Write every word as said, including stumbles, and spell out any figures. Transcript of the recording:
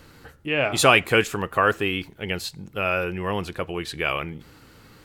Yeah. You saw he coached for McCarthy against uh, New Orleans a couple weeks ago, and